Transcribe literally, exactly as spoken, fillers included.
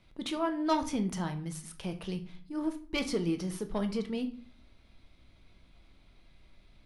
But you are not in time, Missus Keckley. You have bitterly disappointed me.